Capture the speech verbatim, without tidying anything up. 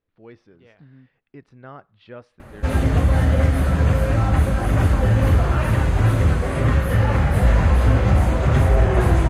voices. Yeah. Mm-hmm. It's not just that they're